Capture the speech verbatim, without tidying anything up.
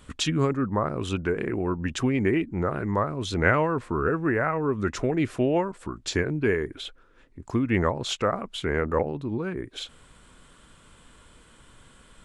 two hundred miles a day, or between eight and nine miles an hour for every hour of the twenty-four for ten days, including all stops and all delays.